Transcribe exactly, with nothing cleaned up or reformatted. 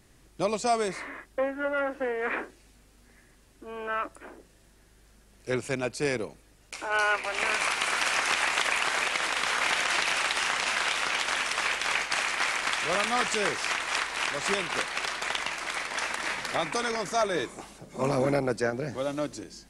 ¿No lo sabes? Eso no lo sé yo. No. El cenachero. Ah, pues no. Buenas noches. Lo siento. Antonio González. Hola, buenas noches, Andrés. Buenas noches.